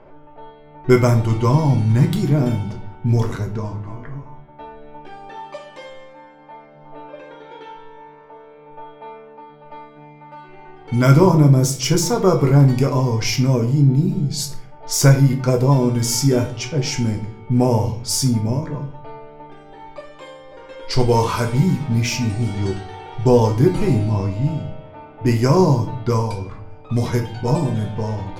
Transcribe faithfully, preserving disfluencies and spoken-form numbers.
به بند و دام نگیرند مرغ دانا را. ندانم از چه سبب رنگ آشنایی نیست سهی قدان سیه چشم ماه سیما را. چو با حبیب نشینی و باده پیمایی به یاد دار محبان باد